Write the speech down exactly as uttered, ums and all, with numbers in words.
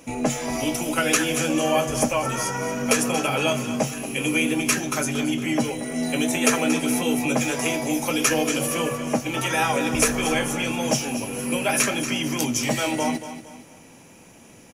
We'll talk, I didn't even know how to start this. I just know that I love you. Anyway, let me talk, cause it let me be real. Let me tell you how a nigga feel from the dinner table, college job in the field. Let me get it out and let me spill every emotion. Know that it's gonna be real, do you remember?